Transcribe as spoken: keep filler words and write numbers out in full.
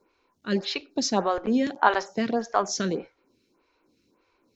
El xic passava el dia a les terres del Saler.